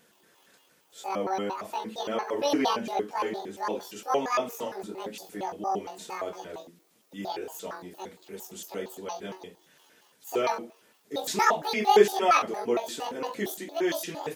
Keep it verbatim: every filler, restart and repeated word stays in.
So uh, I think yeah, I really enjoyed playing it as well. It's just one of the songs that makes you feel warm inside. You get a song, you think Christmas straight away, don't you? So it's not the version album, but it's an acoustic version if